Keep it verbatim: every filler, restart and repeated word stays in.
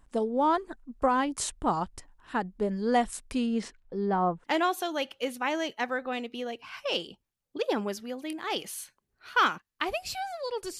The one bright spot had been Lefty's love. And also, like, is Violet ever going to be like, hey, Liam was wielding ice? Huh. I think she was a little